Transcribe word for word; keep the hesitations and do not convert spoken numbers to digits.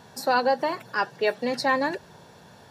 स्वागत है आपके अपने चैनल